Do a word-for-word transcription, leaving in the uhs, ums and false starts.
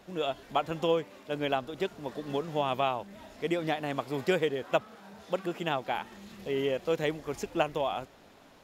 Nữa, bản thân tôi là người làm tổ chức mà cũng muốn hòa vào cái điệu nhảy này, mặc dù chưa hề để tập bất cứ khi nào cả, thì tôi thấy một cái sức lan tỏa